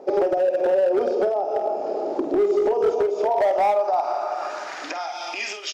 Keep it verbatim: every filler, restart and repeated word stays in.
da je, da je uspela uz podršku svoga naroda da izvrši